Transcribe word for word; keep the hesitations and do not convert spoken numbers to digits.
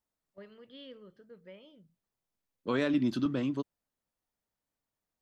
Oi, Murilo, tudo bem? Oi, Aline, tudo bem?